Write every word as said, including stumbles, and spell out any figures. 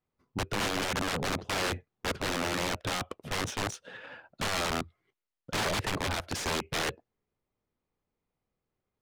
with the way I don't want to play with one army up top, for instance. Um, I think we'll have to see, but